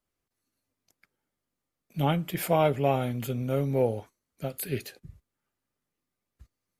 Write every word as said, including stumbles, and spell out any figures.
Ninety-five lines and no more, that's it.